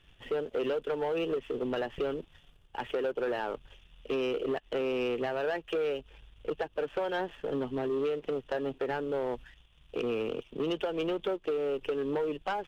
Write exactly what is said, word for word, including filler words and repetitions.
el otro móvil de circunvalación hacia el otro lado. Eh, la, eh, la verdad es que estas personas, los malvivientes, están esperando eh, minuto a minuto que, que el móvil pase,